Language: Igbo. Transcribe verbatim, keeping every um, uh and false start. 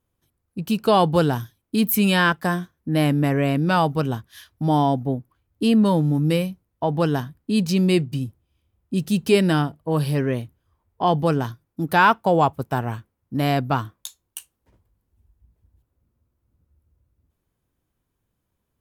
ikike ọbụla itinye aka na-emereme ọbụla ma ọ bụ ime omume ọbụla iji mebi ikike na ohere ọbụla nke a kọwapụtara n'ebe a.